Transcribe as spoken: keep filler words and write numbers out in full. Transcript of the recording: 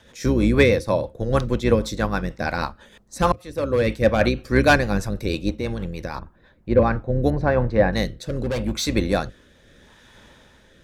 주의회에서 공원부지로 지정함에 따라 상업시설로의 개발이 불가능한 상태이기 때문입니다. 이러한 공공사용 제한은 천구백육십일 년